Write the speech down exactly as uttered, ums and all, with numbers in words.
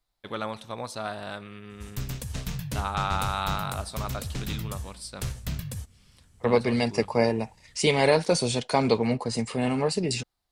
Quella molto famosa è um, la, la sonata al chilo di luna, forse. Non ne sono Probabilmente è sicuro. quella. Sì, ma in realtà sto cercando comunque Sinfonia numero sedici.